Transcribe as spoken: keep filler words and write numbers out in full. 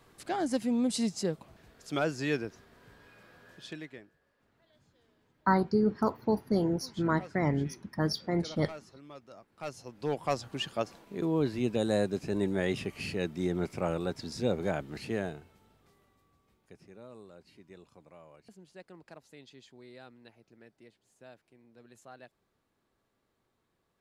في كندا فين ما مشيتي تاكل تسمع الزيادات هادشي اللي كاين. I do helpful things for my friends because friendship. قاصح الضوء قاصح كلشي قاصح. ايوا زيد على هذا ثاني المعيشه كالشاديه ما ترى غلات بزاف كاع ماشي كثيره هادشي ديال الخضره وهادشي. الناس مشاكل مكرفسين شي شويه من ناحيه الماديات بزاف كاين دابا لي صالير